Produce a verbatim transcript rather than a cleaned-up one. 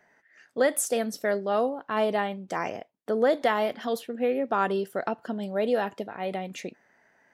LID stands for Low Iodine Diet. The LID diet helps prepare your body for upcoming radioactive iodine treatment.